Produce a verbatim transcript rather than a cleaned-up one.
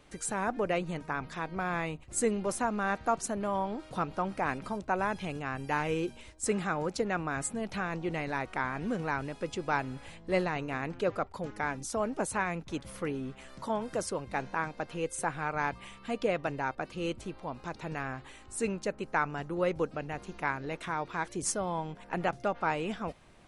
ศึกษาบ่ได้เหียนตามคาดหมายซึ่งบ่สามารถตอบสนองความต้องการของตลาดแรงงานได้ซึ่งเฮาจะนํามาเสนอทานอยู่ในรายการเมืองลาวในปัจจุบันและรายงานเกี่ยวกับโครงการสอนภาษาอังกฤษฟรีของกระทรวงการต่างประเทศสหรัฐให้แก่บรรดาประเทศที่พร้อมพัฒนาซึ่งจะติดตามมาด้วยบทบรรณาธิการและข่าวภาคที่สองอันดับต่อไปเฮา